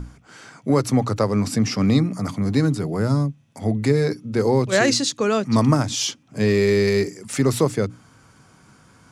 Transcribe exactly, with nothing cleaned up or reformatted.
הוא עצמו כתב על נושאים שונים, אנחנו יודעים את זה, הוא היה הוגה דעות. הוא היה איש אשכולות. ממש. פילוסופיה.